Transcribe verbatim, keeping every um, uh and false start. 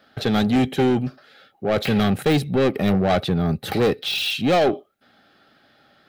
watching on YouTube, watching on Facebook, and watching on Twitch. Yo!